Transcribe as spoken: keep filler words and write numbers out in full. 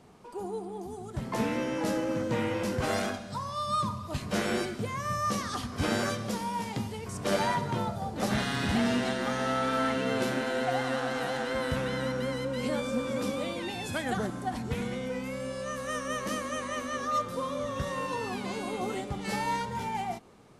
Good. Oh, yeah. Atlantic's carol, sing it, baby.